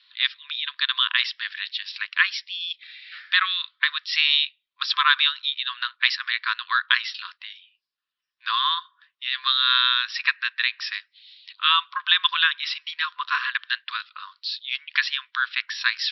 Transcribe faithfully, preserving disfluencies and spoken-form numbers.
if umiinom ka ng mga iced beverages like iced tea. Pero I would say, mas marami ang iinom ng iced americano or iced latte. No? Yan yung mga sikat na drinks eh. Um, problema ko lang is hindi na ako makahanap ng twelve ounce. Yun kasi yung perfect size